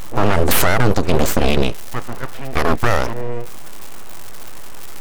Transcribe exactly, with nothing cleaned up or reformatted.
memang besar untuk industri ini.